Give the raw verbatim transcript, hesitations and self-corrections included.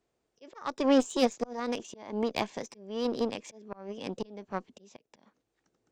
Even Optimates see a slowdown next year amid efforts to rein in excess borrowing and tame the property sector.